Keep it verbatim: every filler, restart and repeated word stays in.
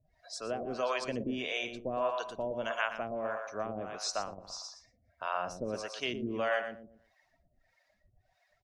So that was always going to be a twelve to twelve and a half hour drive with stops. Uh, so as a kid, you learn